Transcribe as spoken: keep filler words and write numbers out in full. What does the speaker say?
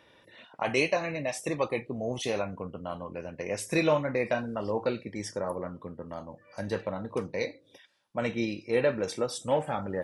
ఆ డేటాని నేను ఎస్ త్రీ బకెట్కి మూవ్ చేయాలనుకుంటున్నాను, లేదంటే ఎస్ త్రీలో ఉన్న డేటాని నా లోకల్కి తీసుకురావాలనుకుంటున్నాను అని చెప్పని అనుకుంటే మనకి ఏడబ్ల్యూఎస్లో స్నో ఫ్యామిలీ